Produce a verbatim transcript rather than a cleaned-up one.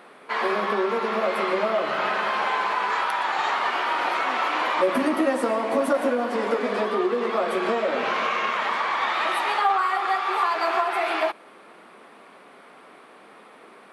내가 또 오게 된 것 같은데요. 네, 필리핀에서 콘서트를 한 지 또 굉장히 또 오래된 것 같은데.